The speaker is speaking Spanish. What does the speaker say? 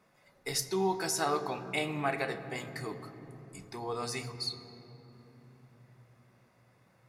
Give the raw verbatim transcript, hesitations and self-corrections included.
Estuvo casado con Anne Margaret Payne Cook y tuvo dos hijos.